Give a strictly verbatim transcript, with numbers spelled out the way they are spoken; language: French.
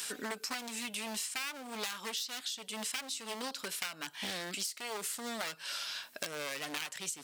le point de vue d'une femme ou la recherche d'une femme sur une autre femme, mmh. puisque au fond, euh, la narratrice est